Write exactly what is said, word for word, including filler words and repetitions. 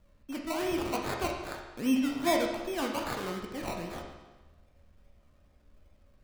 The train had stopped and he heard a clear rustle on the gas race.